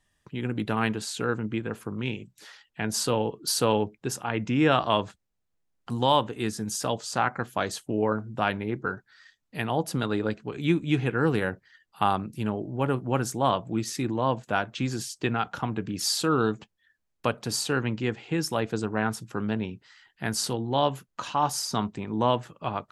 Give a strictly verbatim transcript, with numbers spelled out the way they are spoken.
You're going to be dying to serve and be there for me. And so, so this idea of love is in self-sacrifice for thy neighbor. And ultimately, like what you, you hit earlier, um, you know, what, what is love? We see love that Jesus did not come to be served, but to serve and give his life as a ransom for many. And so love costs something. Love uh,